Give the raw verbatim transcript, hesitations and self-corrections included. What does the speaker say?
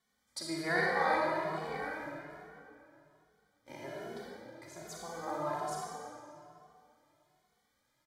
to be very honored here, and because that's one of our lives.